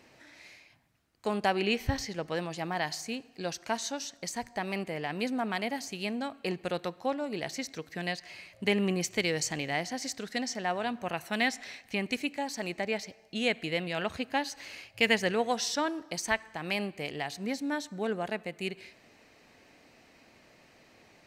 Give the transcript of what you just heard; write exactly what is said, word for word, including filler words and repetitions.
Contabiliza, si lo podemos llamar así, los casos exactamente de la misma manera, siguiendo el protocolo y las instrucciones del Ministerio de Sanidad. Esas instrucciones se elaboran por razones científicas, sanitarias y epidemiológicas, que desde luego son exactamente las mismas, vuelvo a repetir,